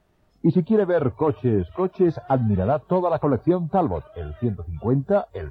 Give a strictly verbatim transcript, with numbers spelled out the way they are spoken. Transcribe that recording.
Y si quiere ver coches, coches, admirará toda la colección Talbot, el ciento cincuenta, el